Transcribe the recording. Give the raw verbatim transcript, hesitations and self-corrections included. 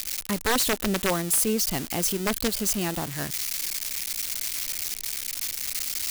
I burst open the door and seized him as he lifted his hand on her.